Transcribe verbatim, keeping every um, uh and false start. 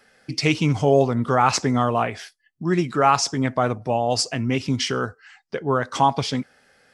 taking hold and grasping our life, really grasping it by the balls and making sure that we're accomplishing